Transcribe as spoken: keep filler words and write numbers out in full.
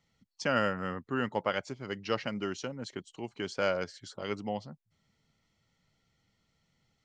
Tu sais, un un peu un comparatif avec Josh Anderson, est-ce que tu trouves que ça est-ce que ça aurait du bon sens?